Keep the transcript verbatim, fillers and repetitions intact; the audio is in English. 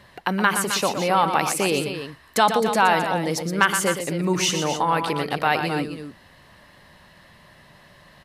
a massive shot in the arm by saying, double down on this massive emotional argument about, you know,